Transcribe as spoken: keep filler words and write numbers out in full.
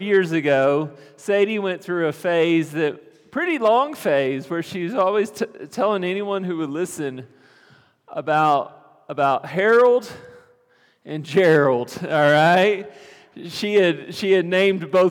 Years ago, Sadie went through a phase, that pretty long phase, where she was always t- telling anyone who would listen about, about Harold and Gerald, all right? She had she had named both